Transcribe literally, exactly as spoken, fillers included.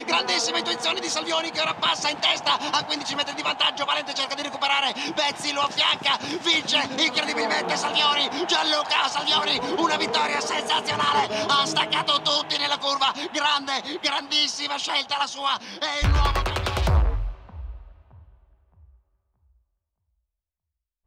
Grandissima intuizione di Salvioni che ora passa in testa a quindici metri di vantaggio. Valente cerca di recuperare, Bezzi lo affianca, vince incredibilmente Salvioni, Gianluca Salvioni, una vittoria sensazionale, ha staccato tutti nella curva, grande, grandissima scelta la sua, è il nuovo